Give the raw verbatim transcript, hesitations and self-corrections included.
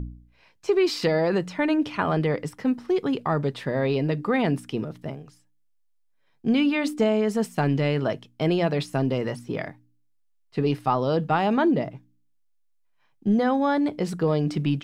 To be sure, the turning calendar is completely arbitrary in the grand scheme of things. New Year's Day is a Sunday like any other Sunday this year, to be followed by a Monday. No one is going to be